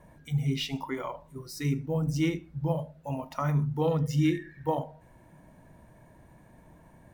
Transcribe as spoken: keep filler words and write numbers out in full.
in Haitian Creole. You will say bon Dieu bon. One more time, bon Dieu bon.